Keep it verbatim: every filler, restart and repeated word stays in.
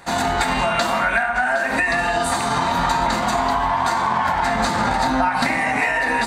I can't get it